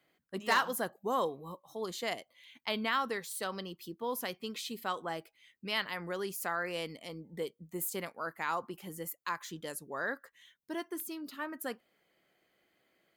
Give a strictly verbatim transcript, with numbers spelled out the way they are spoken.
Like yeah. that was like, whoa, whoa, holy shit. And now there's so many people. So I think she felt like, man, I'm really sorry and and that this didn't work out because this actually does work. But at the same time, it's like,